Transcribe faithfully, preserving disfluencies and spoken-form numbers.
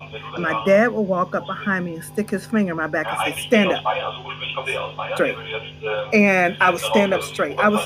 My dad will walk up behind me and stick his finger in my back and say, stand up straight. And I would stand up straight. I was